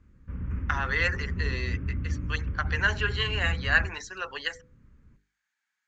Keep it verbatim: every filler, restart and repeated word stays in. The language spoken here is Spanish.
A ver, este, estoy apenas yo llegué allá, en eso las voy a